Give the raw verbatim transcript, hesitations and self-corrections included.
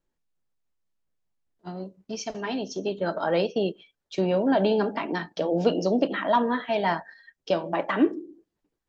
Ờ, đi xe máy thì chị đi được, ở đấy thì chủ yếu là đi ngắm cảnh à, kiểu vịnh giống vịnh Hạ Long á, hay là kiểu bãi tắm?